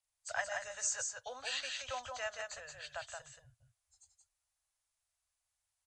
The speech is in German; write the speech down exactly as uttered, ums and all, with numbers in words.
eine gewisse Umschichtung der Mittel stattfinden.